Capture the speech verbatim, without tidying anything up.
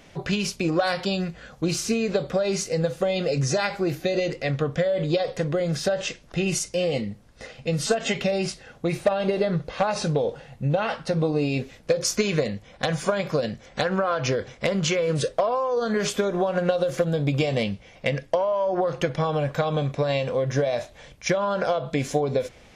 piece be lacking, we see the place in the frame exactly fitted and prepared yet to bring such piece in. In such a case, we find it impossible not to believe that Stephen and Franklin and Roger and James all understood one another from the beginning, and all worked upon a common plan or draft drawn up before the